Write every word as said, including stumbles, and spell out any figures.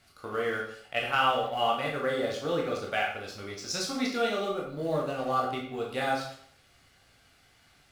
career, and how uh, Amanda Reyes really goes to bat for this movie. It says this movie's doing a little bit more than a lot of people would guess.